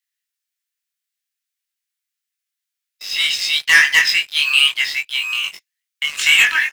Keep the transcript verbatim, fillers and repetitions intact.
Sí, sí, ya, ya sé quién es, ya sé quién es. ¿En serio?